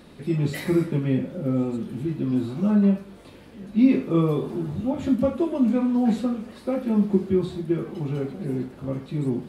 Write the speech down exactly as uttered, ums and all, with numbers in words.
Такими скрытыми э, видами знания. И, э, в общем, потом он вернулся. Кстати, он купил себе уже э, квартиру